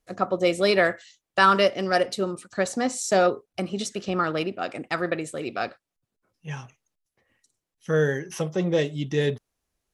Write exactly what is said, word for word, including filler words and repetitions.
a couple days later, found it and read it to him for Christmas. So, and he just became our ladybug and everybody's ladybug. Yeah. For something that you did